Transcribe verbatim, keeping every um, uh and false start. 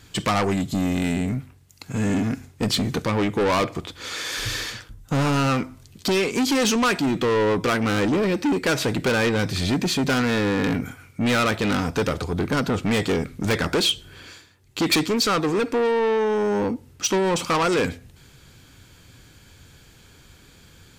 η παραγωγική, ε, έτσι, το παραγωγικό output. Uh, και είχε ζουμάκι το πράγμα, Ηλία, γιατί κάθισα εκεί πέρα, είδα τη συζήτηση, ήταν ε, μία ώρα και ένα τέταρτο χοντρικά, τέλος μία και δέκα πες, και ξεκίνησα να το βλέπω στο, στο χαβαλέ.